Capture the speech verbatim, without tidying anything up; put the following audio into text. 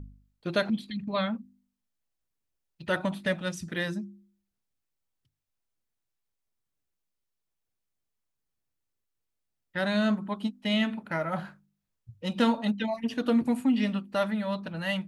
Tu tá quanto tempo lá? Tu tá quanto tempo nessa empresa? Caramba, pouquinho tempo, cara. Ó. Então, então acho que eu tô me confundindo. Tu tava em outra, né?